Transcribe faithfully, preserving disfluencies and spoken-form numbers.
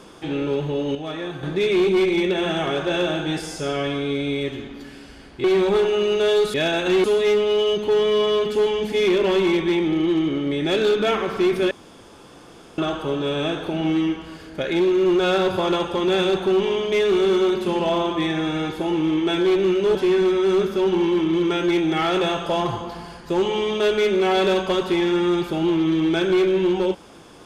ويهديه إلى عذاب السعير. أيها الناس يا أيها إن كنتم في ريب من البعث فخلقناكم فإنا خلقناكم من تراب ثم من نطفة ثم من علقة ثم من علقة ثم من مضغة